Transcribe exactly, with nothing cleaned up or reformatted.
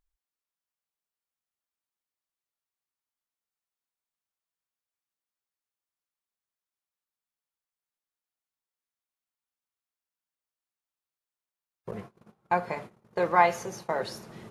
Okay, the rice is first.